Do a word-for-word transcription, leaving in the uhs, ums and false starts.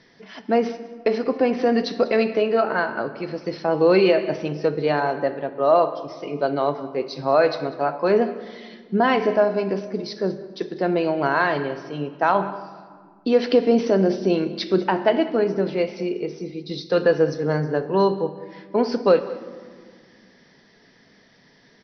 Mas eu fico pensando, tipo, eu entendo a- a- o que você falou e assim sobre a Deborah Bloch sendo a nova Odete Roitman, aquela coisa, mas eu tava vendo as críticas, tipo, também online, assim, e tal, e eu fiquei pensando assim, tipo, até depois de eu ver esse, esse vídeo de todas as vilãs da Globo, vamos supor,